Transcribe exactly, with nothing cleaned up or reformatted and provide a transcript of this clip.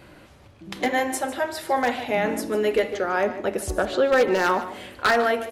And then sometimes for my hands when they get dry, like especially right now, I like